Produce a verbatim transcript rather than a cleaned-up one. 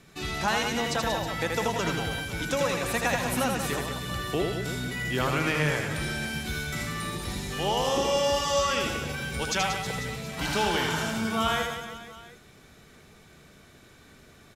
帰りのお茶もペットボトルも伊藤園が世界初なんですよ。お、やるね。おーい、お茶伊藤園うまい。